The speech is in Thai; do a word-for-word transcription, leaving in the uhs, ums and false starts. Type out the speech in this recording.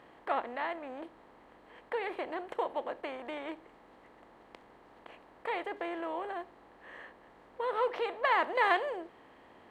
ก่อนหน้านี้ก็ยังเห็นน้ำตัวปกติดีใครจะไปรู้ล่ะว่าเขาคิดแบบนั้น